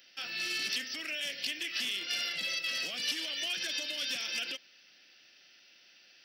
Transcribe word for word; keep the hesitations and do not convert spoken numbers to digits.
Kithure Kindiki wakiwa moja kwa moja na